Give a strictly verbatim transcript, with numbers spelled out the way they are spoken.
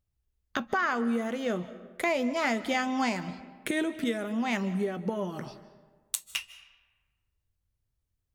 Apar wiye aryo ka inyayo ki angwen kelo pyerangwen wiye aboro.